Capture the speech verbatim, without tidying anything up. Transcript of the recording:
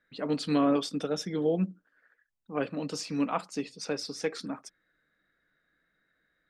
Mich ab und zu mal aus Interesse gewogen. Da war ich mal unter siebenundachtzig, das heißt so sechsundachtzig.